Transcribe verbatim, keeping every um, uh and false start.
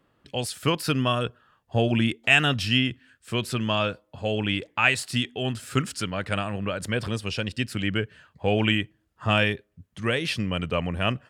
aus vierzehn Mal Holy Energy, vierzehn Mal Holy Iced Tea und fünfzehn Mal, keine Ahnung, warum da eins mehr drin ist, wahrscheinlich dir zuliebe, Holy Hydration, meine Damen und Herren.